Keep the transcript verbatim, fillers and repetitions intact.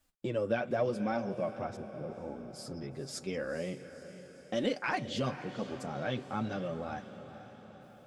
you know, that that was my whole thought process. Like, oh, it's gonna be a good scare, right? And it, I jumped a couple times. I, I'm not gonna lie.